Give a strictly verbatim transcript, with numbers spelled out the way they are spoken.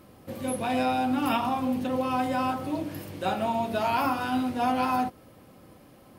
भयानां सर्वायातु धनो दान